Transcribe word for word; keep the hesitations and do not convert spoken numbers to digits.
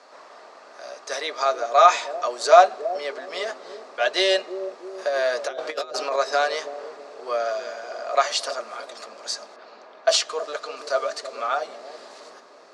التهريب هذا راح أو زال مية بالمية. بعدين تعبي غاز مرة ثانية وراح يشتغل معك الكمبرسر. أشكر لكم متابعتكم معي.